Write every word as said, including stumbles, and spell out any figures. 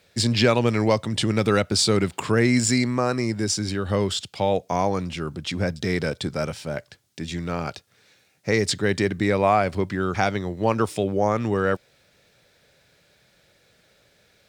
Ladies and gentlemen, and welcome to another episode of Crazy Money. This is your host, Paul Ollinger, but you had data to that effect, did you not? Hey, it's a great day to be alive. Hope you're having a wonderful one wherever.